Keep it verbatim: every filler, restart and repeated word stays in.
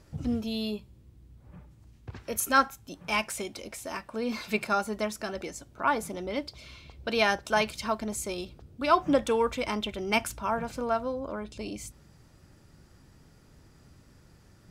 in the... It's not the exit exactly, because there's gonna be a surprise in a minute. But yeah, like, how can I say? We open the door to enter the next part of the level, or at least...